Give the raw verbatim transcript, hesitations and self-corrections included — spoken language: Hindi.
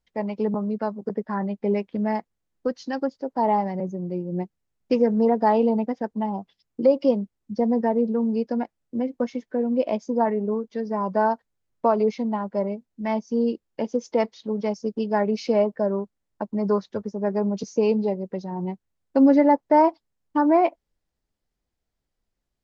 करने के लिए, मम्मी पापा को दिखाने के लिए कि मैं कुछ ना कुछ तो करा है मैंने जिंदगी में। ठीक है, मेरा गाड़ी लेने का सपना है, लेकिन जब मैं गाड़ी लूंगी तो मैं मैं कोशिश करूंगी ऐसी गाड़ी लूँ जो ज्यादा पॉल्यूशन ना करे। मैं ऐसी ऐसे स्टेप्स लूँ जैसे कि गाड़ी शेयर करूँ अपने दोस्तों के साथ अगर मुझे सेम जगह पे जाना है। तो मुझे लगता है हमें